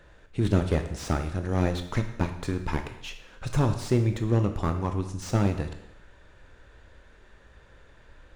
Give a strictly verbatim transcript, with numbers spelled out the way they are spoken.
He was not yet in sight, and her eyes crept back to the package, her thoughts seeming to run upon what was inside it.